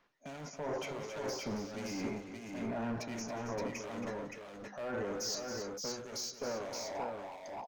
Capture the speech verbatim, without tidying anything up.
F-orthorexin B, an antiviral drug, targets F S T.